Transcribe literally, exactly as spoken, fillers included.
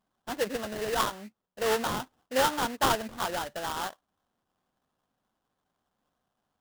หนังสือพิมพ์มันมีหรือยังรู้มั้ยเรื่องน้ำตาเป็นข่าวใหญ่ไปแล้ว